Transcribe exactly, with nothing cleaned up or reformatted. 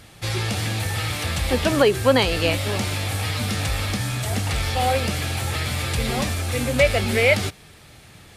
좀 더 이쁘네 이게. Sorry, you know, when you make a dress,